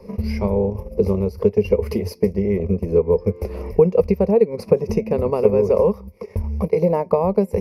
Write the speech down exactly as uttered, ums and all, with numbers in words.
schaue besonders kritisch auf die S P D in dieser Woche. Und auf die Verteidigungspolitiker normalerweise auch. Und Elena Gorges,